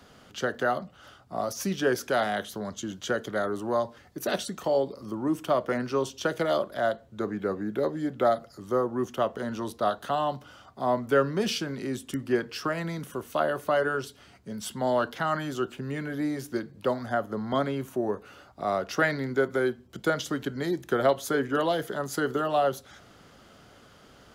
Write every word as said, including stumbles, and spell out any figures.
check out. Uh, C J Sky actually wants you to check it out as well. It's actually called The Rooftop Angels. Check it out at w w w dot the rooftop angels dot com. Um, their mission is to get training for firefighters in smaller counties or communities that don't have the money for uh, training that they potentially could need, could help save your life and save their lives.